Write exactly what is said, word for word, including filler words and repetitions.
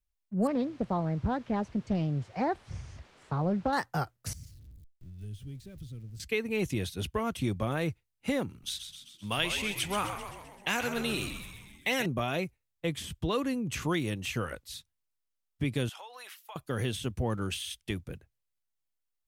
Warning, the following podcast contains F's followed by Ucks. This week's episode of The Scathing Atheist is brought to you by Hymns, My Sheets Rock, Adam and Eve, and by Exploding Tree Insurance. Because holy fuck are his supporters stupid.